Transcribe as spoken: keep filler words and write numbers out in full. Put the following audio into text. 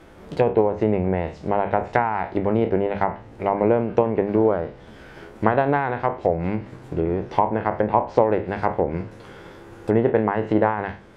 เจ้าตัว ซี หนึ่ง Match มาลากัสการ์ Ebony ตัวนี้นะครับเรามาเริ่มต้นกันด้วยไม้ด้านหน้านะครับผมหรือท็อปนะครับเป็นท็อป Solid นะครับผมตัวนี้จะเป็นไม้ซีด้านะ